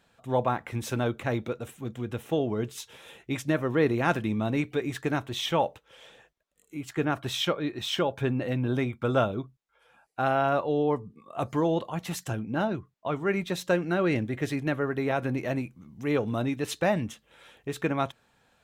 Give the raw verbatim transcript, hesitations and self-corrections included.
Rob Atkinson okay, but the, with, with the forwards, he's never really had any money, but he's going to have to shop. He's going to have to shop, shop in, in the league below uh, or abroad. I just don't know. I really just don't know, Ian, because he's never really had any, any real money to spend. It's going to have to